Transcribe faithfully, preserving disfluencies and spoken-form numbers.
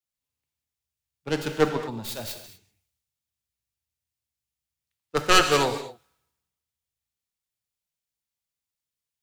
But it's a biblical necessity. The third little